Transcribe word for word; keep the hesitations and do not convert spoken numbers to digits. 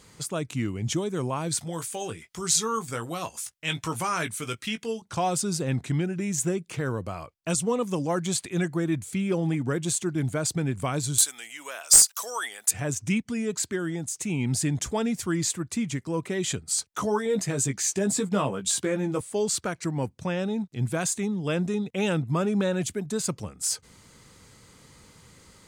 just like you, enjoy their lives more fully, preserve their wealth, and provide for the people, causes, and communities they care about. As one of the largest integrated fee-only registered investment advisors in the U S, Corient has deeply experienced teams in twenty-three strategic locations. Corient has extensive knowledge spanning the full spectrum of planning, investing, lending, and money management disciplines.